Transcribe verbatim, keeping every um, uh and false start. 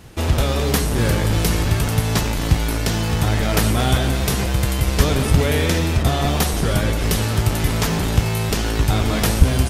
Okay. I got a mind, but it's way off track. I'm like a